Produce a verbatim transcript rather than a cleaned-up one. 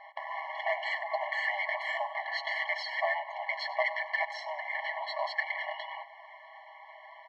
Menschen oder Fähige vorgelöst, Fressfeinden wie zum Beispiel Katzen hilflos ausgeliefert.